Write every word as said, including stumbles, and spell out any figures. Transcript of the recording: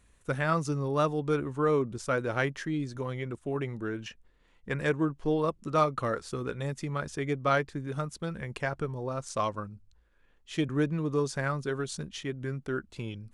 The hounds in the level bit of road beside the high trees going into Fording Bridge, and Edward pulled up the dog cart so that Nancy might say goodbye to the huntsman and cap him a last sovereign. She had ridden with those hounds ever since she had been thirteen.